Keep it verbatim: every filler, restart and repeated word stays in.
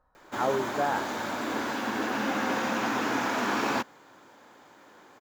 How is that?